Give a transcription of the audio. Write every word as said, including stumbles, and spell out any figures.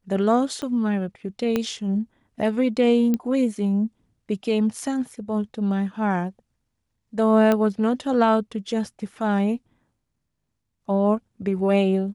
The loss of my reputation, every day increasing, became sensible to my heart, though I was not allowed to justify or bewail